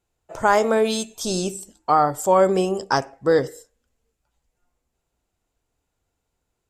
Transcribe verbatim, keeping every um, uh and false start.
The primary teeth are forming at birth.